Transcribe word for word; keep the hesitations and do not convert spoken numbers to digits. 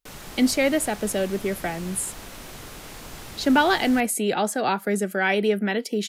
and share this episode with your friends. Shambhala N Y C also offers a variety of meditation